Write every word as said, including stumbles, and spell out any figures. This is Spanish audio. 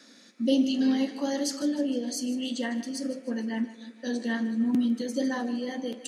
Veintinueve cuadros coloridos y brillantes recuerdan los grandes momentos de la vida de Chuck.